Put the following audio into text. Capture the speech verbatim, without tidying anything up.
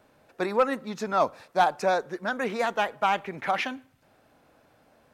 But he wanted you to know that, uh, remember he had that bad concussion?